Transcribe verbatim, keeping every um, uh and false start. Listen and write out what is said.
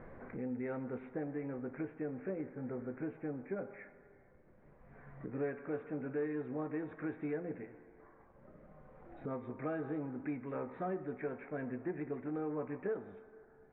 in the understanding of the Christian faith and of the Christian church. The great question today is, what is Christianity? It's not surprising that people outside the church find it difficult to know what it is.